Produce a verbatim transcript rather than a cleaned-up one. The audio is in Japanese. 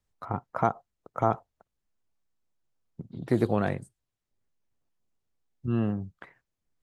か、か、か、出てこない。うん。